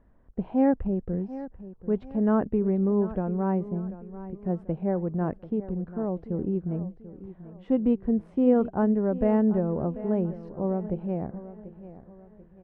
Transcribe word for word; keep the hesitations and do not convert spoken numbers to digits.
The hair papers, which cannot be removed on rising, because the hair would not keep in curl till evening, should be concealed under a bandeau of lace or of the hair.